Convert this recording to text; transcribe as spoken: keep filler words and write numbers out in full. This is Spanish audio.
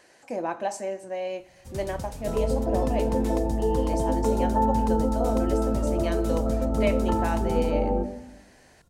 que va a clases de, de natación y eso, pero hombre, le están enseñando un poquito de todo, no le están enseñando técnica de...